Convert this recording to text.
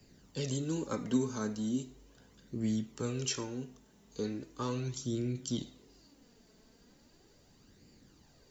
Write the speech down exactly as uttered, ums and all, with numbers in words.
Eddino Abdul Hadi, Wee Beng Chong, and Ang Hin Kee.